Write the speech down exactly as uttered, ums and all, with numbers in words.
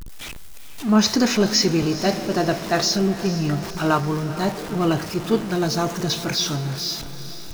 Mostra flexibilitat per adaptar-se a l'opinió, a la voluntat o a l'actitud de les altres persones.